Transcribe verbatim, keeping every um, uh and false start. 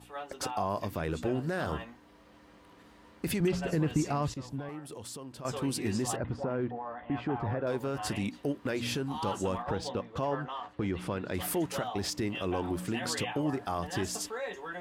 are available now. If you missed any of the artist names or song titles in this episode, be sure to head over to the alt nation dot wordpress dot com where you'll find a full track listing along with links to all the artists